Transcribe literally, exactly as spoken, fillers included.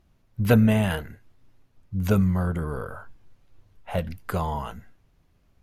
The man, the murderer, had gone.